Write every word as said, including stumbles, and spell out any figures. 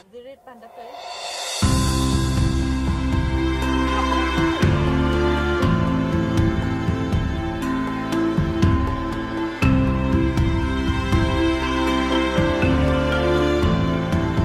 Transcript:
The red panda fish.